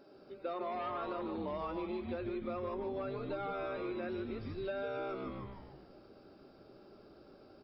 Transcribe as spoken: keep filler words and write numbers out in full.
افترى على الله الكذب وهو يدعى إلى الإسلام